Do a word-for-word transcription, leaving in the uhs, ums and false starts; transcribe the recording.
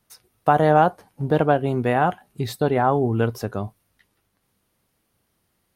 Pare bat berba egin behar historia hau ulertzeko.